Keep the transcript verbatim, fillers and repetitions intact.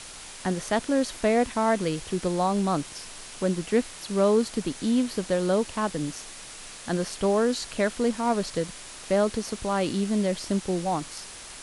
and the settlers fared hardly through the long months when the drifts rose to the eaves of their low cabins, and the stores, carefully harvested, failed to supply even their simple wants.